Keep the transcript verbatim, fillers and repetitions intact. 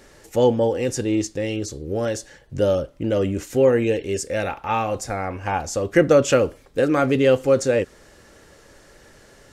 FOMO into these things once the, you know, euphoria is at an all-time high. So crypto choke, that's my video for today.